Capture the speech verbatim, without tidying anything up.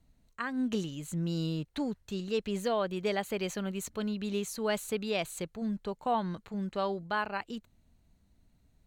Anglismi. Tutti gli episodi della serie sono disponibili su sbs punto com punto a u barra it